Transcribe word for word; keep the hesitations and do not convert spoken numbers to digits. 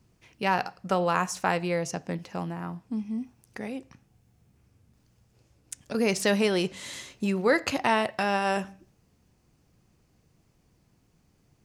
Yeah, the last five years up until now. Mm-hmm. Great. Okay, so Haley, you work at a